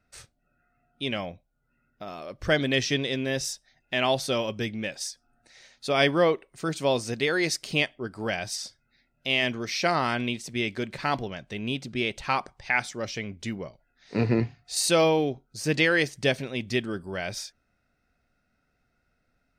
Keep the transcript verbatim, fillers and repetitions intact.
you know, uh, premonition in this, and also a big miss. So I wrote, first of all, Za'Darius can't regress, and Rashawn needs to be a good complement. They need to be a top pass rushing duo. Mm-hmm. So Za'Darius definitely did regress.